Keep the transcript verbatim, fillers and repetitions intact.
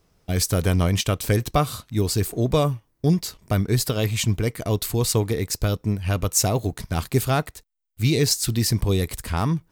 Meister der neuen Stadt Feldbach, Josef Ober, und beim österreichischen Blackout-Vorsorgeexperten Herbert Sauruck nachgefragt, wie es zu diesem Projekt kam